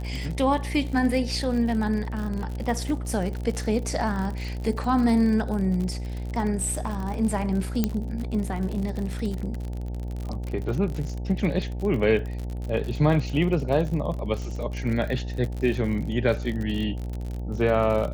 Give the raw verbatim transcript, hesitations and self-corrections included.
Dort fühlt man sich schon, wenn man ähm, das Flugzeug betritt, äh, willkommen und ganz äh, in seinem Frieden, in seinem inneren Frieden. Okay, das, ist, das klingt schon echt cool, weil äh, ich meine, ich liebe das Reisen auch, aber es ist auch schon immer echt hektisch und jeder ist irgendwie sehr